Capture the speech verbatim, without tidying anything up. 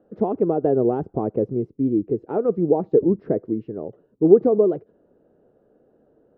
We're talking about that in the last podcast, me and Speedy, because I don't know if you watched the Utrecht regional, but we're talking about like